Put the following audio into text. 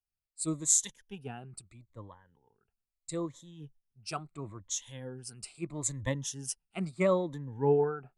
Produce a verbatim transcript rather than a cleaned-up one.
So the stick began to beat the landlord, till he jumped over chairs and tables and benches, and yelled and roared.